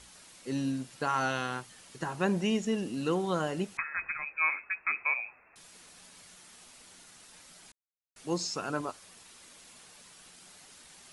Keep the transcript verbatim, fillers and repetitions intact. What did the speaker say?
ال بتاع بتاع فان ديزل اللي هو ليك. بص انا ما